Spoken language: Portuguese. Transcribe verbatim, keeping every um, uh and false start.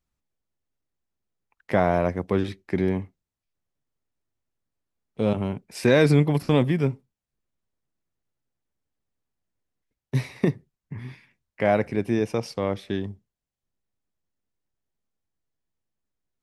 Caraca, pode crer. Aham. Sério, você nunca votou na vida? Cara, queria ter essa sorte aí.